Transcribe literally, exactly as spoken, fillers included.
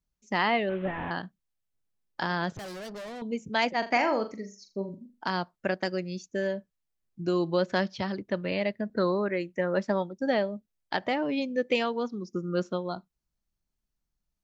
Cyrus, a, a Selena Gomez, mas até outros, tipo, a protagonista do Boa Sorte Charlie também era cantora, então eu gostava muito dela. Até hoje ainda tem algumas músicas no meu celular.